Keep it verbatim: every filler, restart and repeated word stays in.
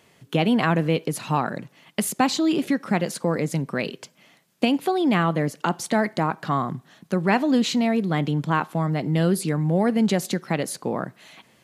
Getting out of it is hard, especially if your credit score isn't great. Thankfully now there's Upstart dot com, the revolutionary lending platform that knows you're more than just your credit score